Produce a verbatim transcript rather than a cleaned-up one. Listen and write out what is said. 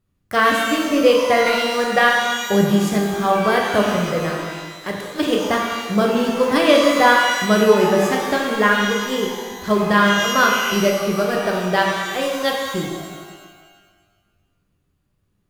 Casting ꯗꯤꯔꯦꯛꯇꯔꯅ ꯑꯩꯉꯣꯟꯗ audition ꯐꯥꯎꯕ ꯇꯧꯍꯟꯗꯅ ꯑꯗꯨꯝ ꯍꯦꯛꯇ ꯃꯃꯤ ꯀꯨꯝꯍꯩ ꯑꯗꯨꯗ ꯃꯔꯨꯑꯣꯏꯕ ꯁꯛꯇꯝ ꯂꯥꯡꯕꯒꯤ ꯊꯧꯗꯥꯡ ꯑꯃ ꯄꯤꯔꯛꯈꯤꯕ ꯃꯇꯝꯗ ꯑꯩ ꯉꯛꯈꯤ꯫